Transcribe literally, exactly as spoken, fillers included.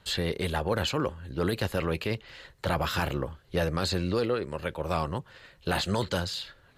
se elabora solo. El duelo hay que hacerlo, hay que trabajarlo. Y además el duelo, hemos recordado, ¿no?, las notas